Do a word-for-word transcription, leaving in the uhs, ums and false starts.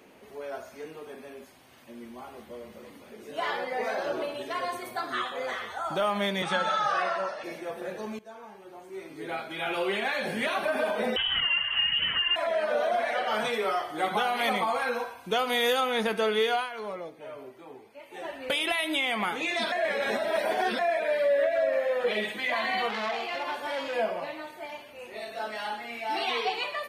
fue haciendo tener en mi mano todo el pelo. Ya, los dominicanos están hablados. Dominicanos. Y yo ofrezco mi tamaño también. Mira, míralo bien, el diablo. Domini, Domini, Domini, se te olvidó algo, loco. Pila de ñema. El pila, por favor. Yo no sé qué. Mira, en esta